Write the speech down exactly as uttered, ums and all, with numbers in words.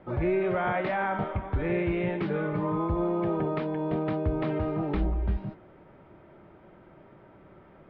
Well, here I am playing the role.